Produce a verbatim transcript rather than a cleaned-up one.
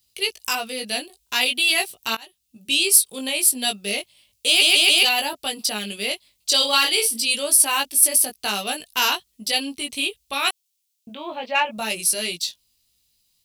कृत आवेदन I D F R बीस उन्नीस नब्बे एक ग्यारह पंचानवे चौवालीस जीरो सात से सत्तावन आ जन्मतिथि पाँच दू हजार बाईस अछि।